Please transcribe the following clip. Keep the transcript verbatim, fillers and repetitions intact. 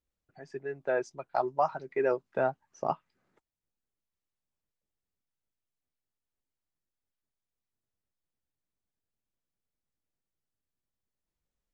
بحيث ان انت اسمك على البحر كده وبتاع، صح؟